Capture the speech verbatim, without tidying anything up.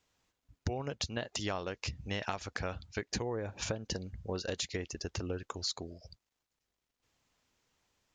Born at Net Iarlach, near Avoca, Victoria, Fenton was educated at the local school.